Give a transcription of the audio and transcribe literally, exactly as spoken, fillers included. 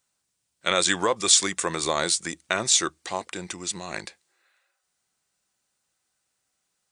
And as he rubbed the sleep from his eyes, the answer popped into his mind.